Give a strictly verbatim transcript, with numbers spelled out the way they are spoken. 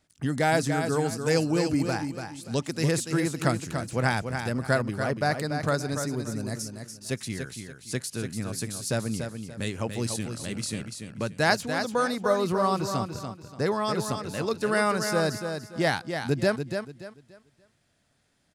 Your guys and your girls, they will be back. Look at the history of the country. That's what happens. Democrat will be right back in the presidency within the next six years, six to you know six to seven years, maybe hopefully sooner, maybe sooner. But that's where the Bernie brothers were onto something. They were onto something. They looked around and said, "Yeah, the Dem."